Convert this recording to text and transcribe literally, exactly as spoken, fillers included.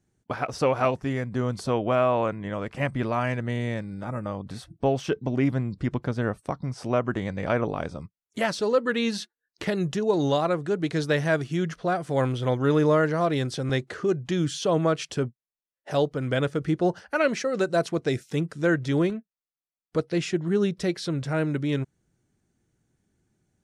so healthy and doing so well, and, you know, they can't be lying to me, and I don't know, just bullshit believing people because they're a fucking celebrity and they idolize them. Yeah, celebrities can do a lot of good because they have huge platforms and a really large audience, and they could do so much to help and benefit people, and I'm sure that that's what they think they're doing, but they should really take some time to be in